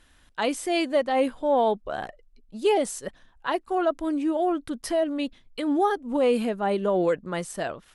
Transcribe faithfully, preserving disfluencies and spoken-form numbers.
I say that I hope, uh, yes, I call upon you all to tell me in what way have I lowered myself.